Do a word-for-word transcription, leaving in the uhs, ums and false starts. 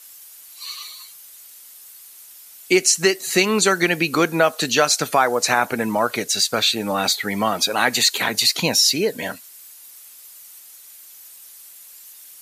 It's that things are going to be good enough to justify what's happened in markets, especially in the last three months. And I just, I just can't see it, man.